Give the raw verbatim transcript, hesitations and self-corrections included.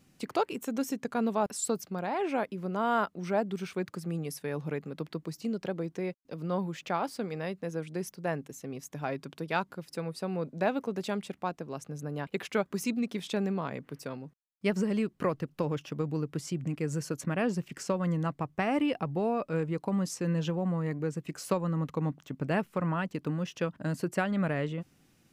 TikTok, і це досить така нова соцмережа, і вона вже дуже швидко змінює свої алгоритми. Тобто постійно треба йти в ногу з часом, і навіть не завжди студенти самі встигають. Тобто як в цьому всьому, де викладачам черпати, власне, знання, якщо посібників ще немає по цьому? Я взагалі проти того, щоб були посібники з соцмереж зафіксовані на папері або в якомусь неживому, якби зафіксованому такому чи пі ді еф-форматі, тому що соціальні мережі